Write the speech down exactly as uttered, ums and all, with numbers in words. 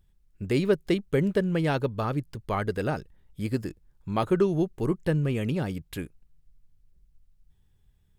தெய்வத்தைப் பெண்தன்மையாகப் பாவித்துப் பாடுதலால் இஃது மகடூஉப் பொருட்டன்மையணி ஆயிற்று.